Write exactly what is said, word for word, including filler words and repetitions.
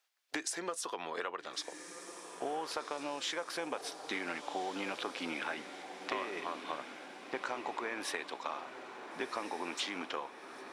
で選抜とかも選ばれたんですか？大阪の私学選抜っていうのにこうにの時に入って、はいはいはい、で韓国遠征とかで韓国のチームと